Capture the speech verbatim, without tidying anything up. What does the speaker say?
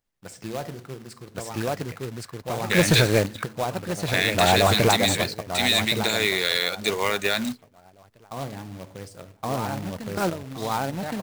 بس دلوقتي الديسكورد طبعا بس دلوقتي الديسكورد طبعا لسه شغال، وعلى فكره لسه شغال. لو لو هتلعب تيم زميل ده هيأدي الغرض يعني. اه يعني هو كويس قوي. اه يعني هو كويس. وعلى ممكن